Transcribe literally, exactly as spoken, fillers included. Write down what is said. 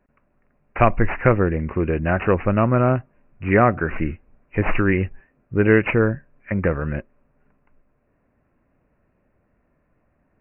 Topics covered included natural phenomena, geography, history, literature, and government.